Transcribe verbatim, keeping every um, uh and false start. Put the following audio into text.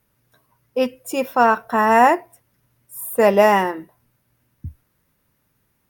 اتفاقات سلام